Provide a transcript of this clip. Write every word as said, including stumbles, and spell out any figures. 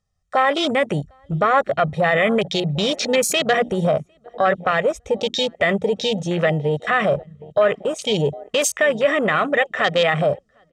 काली नदी बाघ अभयारण्य के बीच में से बहती है और पारिस्थितिकी तंत्र की जीवन रेखा है और इसलिए इसका यह नाम रखा गया है।